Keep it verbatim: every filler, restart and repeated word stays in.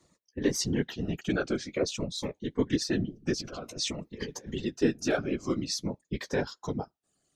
Les signes cliniques d'une intoxication sont hypoglycémie, déshydratation, irritabilité, diarrhée, vomissement, ictère, coma.